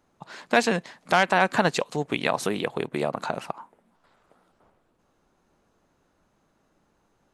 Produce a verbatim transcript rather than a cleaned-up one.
但是当然大家看的角度不一样，所以也会有不一样的看法。